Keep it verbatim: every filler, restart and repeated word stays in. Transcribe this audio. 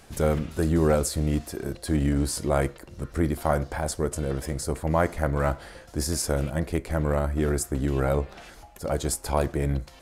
The, the U R Ls you need to use, like the predefined passwords and everything. So for my camera, this is an Anke camera, here is the U R L. So I just type in